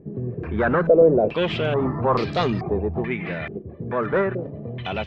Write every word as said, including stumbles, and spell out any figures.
Y anótalo en la cosa importante de tu vida. Volver a la